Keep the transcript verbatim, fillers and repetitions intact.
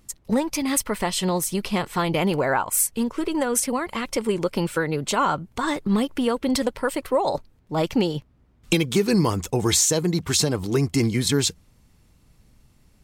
LinkedIn has professionals you can't find anywhere else, including those who aren't actively looking for a new job, but might be open to the perfect role, like me. In a given month, over seventy percent of LinkedIn users